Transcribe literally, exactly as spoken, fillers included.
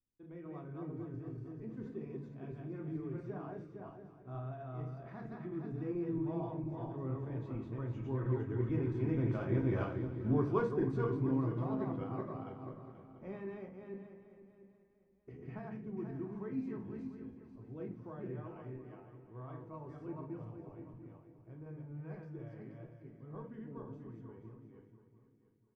It made a lot of noise. It's interesting, as the interviewer says, uh, it has to do with the day involved for a fancy French word here at the beginning. So you think I am the worthless, then so you know what I'm talking about. And, and it had to do with the craziness of late Friday night, where I fell asleep a bit, and then the next day, when her people first